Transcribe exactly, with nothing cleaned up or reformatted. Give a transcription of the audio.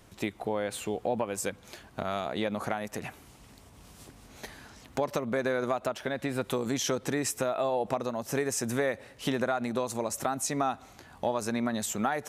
koje su obaveze jednog hranitelja. Portal B devedeset dva tačka net izdato više od trideset dve hiljade radnih dozvola strancima. Ova zanimanja su najtraženija.